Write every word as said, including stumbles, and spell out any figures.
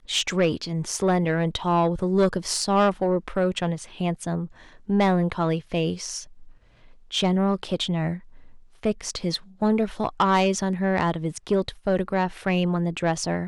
straight and slender and tall, with a look of sorrowful reproach on his handsome, melancholy face. General Kitchener fixed his wonderful eyes on her out of his gilt photograph frame on the dresser.